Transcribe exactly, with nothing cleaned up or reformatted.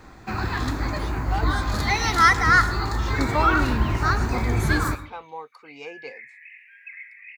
Become more creative.